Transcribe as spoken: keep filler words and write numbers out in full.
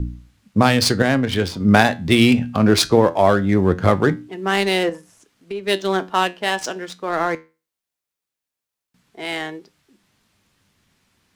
My Instagram is just Matt D underscore R U recovery. And mine is Be Vigilant Podcast underscore R U. And